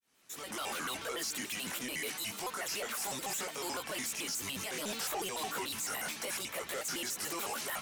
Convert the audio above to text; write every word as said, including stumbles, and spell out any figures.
Nowe lub bezpiecznik i pokaż jak fundusze europejskie zmieniają twoją okolicę. Technika pracy jest dowolna.